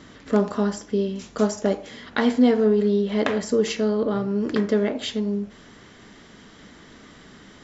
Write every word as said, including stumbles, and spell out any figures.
from cosplay cause like I've never really had a social um interaction